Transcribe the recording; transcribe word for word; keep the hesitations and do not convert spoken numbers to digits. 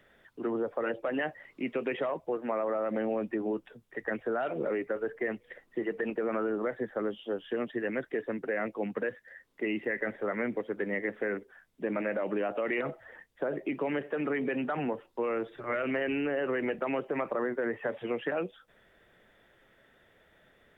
grups de fora d'Espanya, i tot això, doncs, malauradament, ho hem tingut que cancel·lar. La veritat és que sí que hem que donar les gràcies a les associacions i demés que sempre han comprès que aquest cancel·lament pues, se tenia que fer de manera obligatòria. ¿Sabes? I com estem reinventant-nos? Pues, realment reinventant-nos estem a través de les xarxes socials.